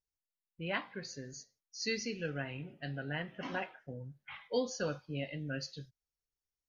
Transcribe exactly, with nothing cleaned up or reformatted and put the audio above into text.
The actresses Suzy Lorraine and Melantha Blackthorne also appear in most of them.